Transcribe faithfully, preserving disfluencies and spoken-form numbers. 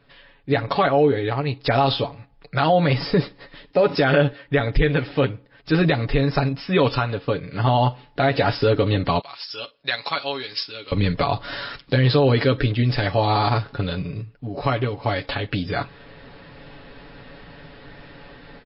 两块欧元，然后你夹到爽。然后我每次都夹了两天的份，就是两天三自由餐的份，然后大概夹十二个面包吧，十二两块欧元十二个面包，等于说我一个平均才花可能五块六块台币这样。